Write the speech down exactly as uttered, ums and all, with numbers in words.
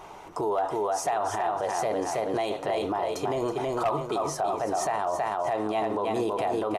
củaสาวห้าเปอร์เซ็นต์ในไตรมาสที่หนึ่งของปีสองพันยี่สิบทางยังบ่มีการลง